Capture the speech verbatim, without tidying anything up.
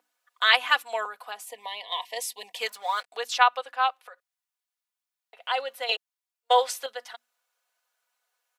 I have more requests in my office when kids want with Shop with a Cop for, like, I would say most of the time